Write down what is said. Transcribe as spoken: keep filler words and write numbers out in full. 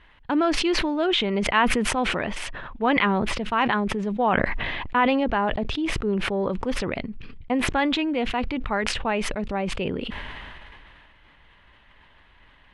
A most useful lotion is acid sulfurous, one ounce to five ounces of water, adding about a teaspoonful of glycerin, and sponging the affected parts twice or thrice daily.